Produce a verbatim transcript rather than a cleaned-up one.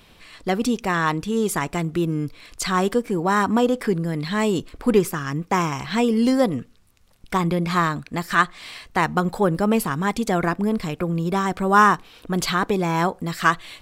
และวิธีการที่สายการบินใช้ก็คือว่าไม่ได้คืนเงินให้ผู้โดยสารแต่ให้เลื่อนการเดินทางนะคะแต่บางคนก็ไม่สามารถที่จะรับเงื่อนไขตรงนี้ได้เพราะว่ามันช้าไปแล้วนะคะ